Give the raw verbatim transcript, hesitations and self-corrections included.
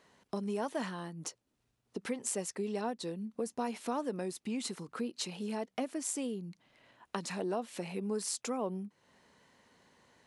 On the other hand, the Princess Guilliadun was by far the most beautiful creature he had ever seen, and her love for him was strong.